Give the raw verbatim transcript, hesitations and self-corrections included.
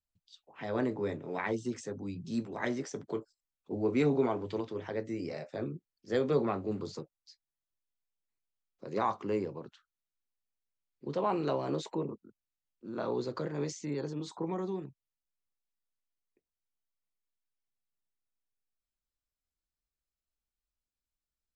حيوان اجوان، هو عايز يكسب ويجيب وعايز يكسب كل. هو بيهجم على البطولات والحاجات دي يعني، فاهم؟ زي ما بيهجم على الجون بالظبط. فدي عقليه برضه. وطبعا لو هنذكر، لو ذكرنا ميسي لازم نذكر مارادونا.